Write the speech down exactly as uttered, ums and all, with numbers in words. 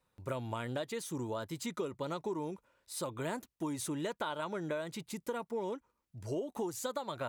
ब्रह्मांडाचे सुरवातीची कल्पना करूंक सगळ्यांत पयसुल्ल्या तारामंडळाचीं चित्रां पळोवन भोव खोस जाता म्हाका.